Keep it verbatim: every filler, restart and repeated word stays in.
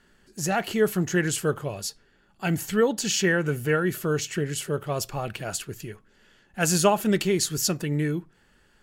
Zach here from Traders for a Cause. I'm thrilled to share the very first Traders for a Cause podcast with you. As is often the case with something new,